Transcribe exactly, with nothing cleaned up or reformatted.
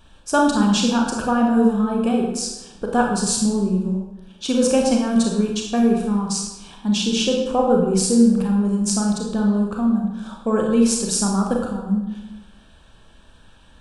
Sometimes she had to climb over high gates, but that was a small evil. She was getting out of reach very fast, and she should probably soon come within sight of Dunlow Common, or at least of some other common.